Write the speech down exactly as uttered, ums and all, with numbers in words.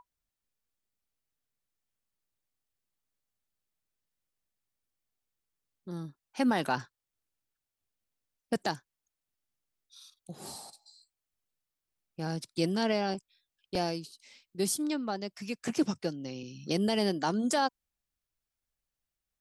응, 해맑아. 됐다. 오, 야, 옛날에, 야, 몇십 년 만에 그게 그렇게 바뀌었네. 옛날에는 남자